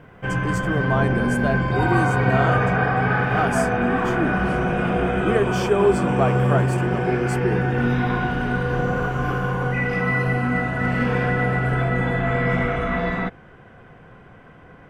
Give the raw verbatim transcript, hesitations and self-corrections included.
is to remind us that it is not us who choose. We are chosen by Christ and the Holy Spirit.